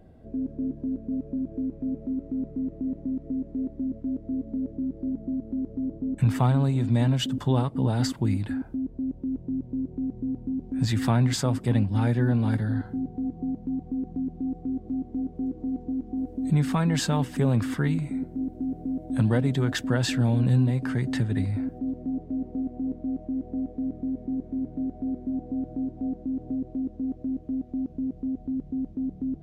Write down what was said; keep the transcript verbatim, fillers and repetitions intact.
And finally, you've managed to pull out the last weed. As you find yourself getting lighter and lighter, and you find yourself feeling free and ready to express your own innate creativity.